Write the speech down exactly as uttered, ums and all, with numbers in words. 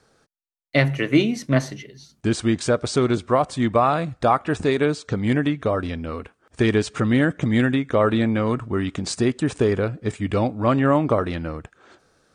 After these messages. This week's episode is brought to you by Doctor Theta's Community Guardian Node. Theta's premier community Guardian Node where you can stake your Theta if you don't run your own Guardian Node.